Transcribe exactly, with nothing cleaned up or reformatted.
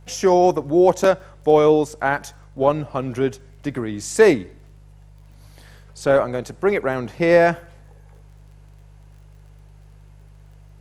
sure that water boils at one hundred degrees C. So I'm going to bring it round here.